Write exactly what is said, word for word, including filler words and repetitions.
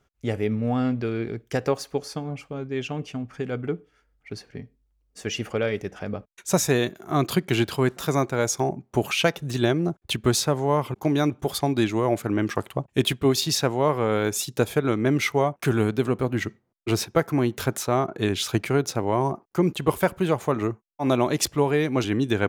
Il y avait moins de quatorze pour cent, je crois, des gens qui ont pris la bleue? Je sais plus. Ce chiffre-là était très bas. Ça, c'est un truc que j'ai trouvé très intéressant. Pour chaque dilemme, tu peux savoir combien de pourcents des joueurs ont fait le même choix que toi. Et tu peux aussi savoir euh, si tu as fait le même choix que le développeur du jeu. Je sais pas comment ils traitent ça et je serais curieux de savoir. Comme tu peux refaire plusieurs fois le jeu, en allant explorer, moi j'ai mis des